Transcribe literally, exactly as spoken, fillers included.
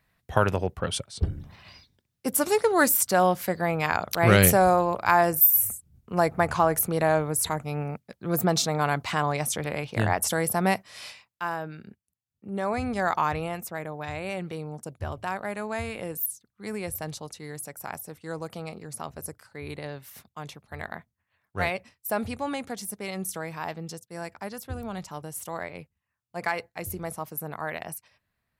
part of the whole process? It's something that we're still figuring out, right? right. So as like my colleague Smita was talking, was mentioning on a panel yesterday here yeah. at Story Summit, um, knowing your audience right away and being able to build that right away is really essential to your success if you're looking at yourself as a creative entrepreneur, right? right? Some people may participate in Story Hive and just be like, I just really want to tell this story. Like I, I see myself as an artist.